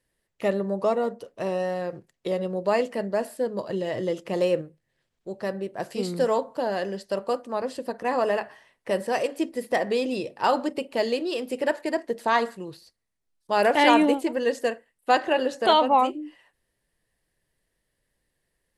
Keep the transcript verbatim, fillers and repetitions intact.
كان لمجرد آه يعني موبايل كان بس م- ل- للكلام. وكان بيبقى فيه امم. اشتراك، آه، الاشتراكات معرفش فاكراها ولا لا. كان سواء انتي بتستقبلي او بتتكلمي انتي كده في كده بتدفعي فلوس. معرفش ايوه عديتي بالاشتراك، فاكرة الاشتراكات دي؟ طبعا.